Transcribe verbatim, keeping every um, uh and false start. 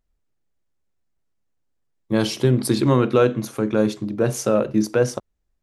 Ja, stimmt, sich immer mit Leuten zu vergleichen, die besser, die es besser